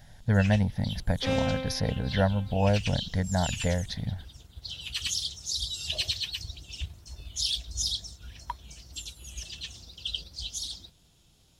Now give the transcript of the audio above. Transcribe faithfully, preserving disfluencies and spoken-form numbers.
There were many things Petra wanted to say to the drummer boy, but did not dare to.